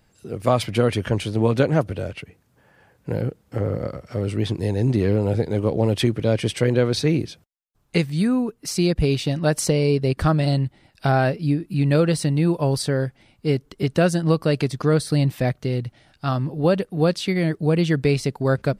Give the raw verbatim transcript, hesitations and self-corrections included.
The vast majority of countries in the world don't have podiatry. You know, uh, I was recently in India, and I think they've got one or two podiatrists trained overseas. If you see a patient, let's say they come in, uh, you you notice a new ulcer, it it doesn't look like it's grossly infected. Um, what what's your what is your basic workup